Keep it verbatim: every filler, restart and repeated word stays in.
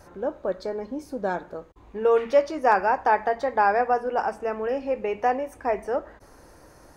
आपलं पचनही सुधारतं। लोणच्याची जागा ताटाच्या डाव्या बाजूला असल्यामुळे हे बेतानेच खायचं